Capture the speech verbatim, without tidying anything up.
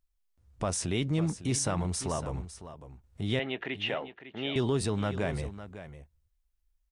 последним и самым слабым. Я не кричал, не елозил ногами.